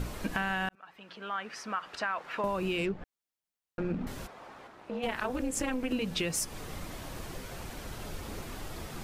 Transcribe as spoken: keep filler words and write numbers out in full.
Um, I think your life's mapped out for you. Um, yeah, I wouldn't say I'm religious.